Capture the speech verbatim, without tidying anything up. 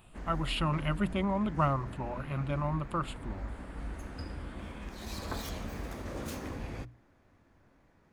I was shown everything on the ground floor and then on the first floor.